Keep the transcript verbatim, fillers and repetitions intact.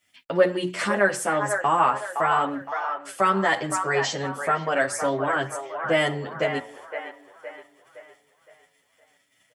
when we cut ourselves off from from that inspiration and from what our soul wants, then then we